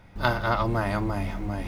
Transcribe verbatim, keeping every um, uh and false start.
อ่าอ่าเอาใหม่เอาใหม่เอาใหม่